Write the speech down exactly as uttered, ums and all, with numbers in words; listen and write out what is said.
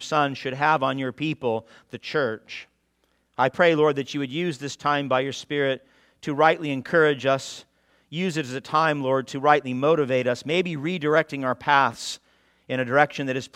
Son should have on your people, the church. I pray, Lord, that you would use this time by your Spirit to rightly encourage us. Use it as a time, Lord, to rightly motivate us, maybe redirecting our paths in a direction that is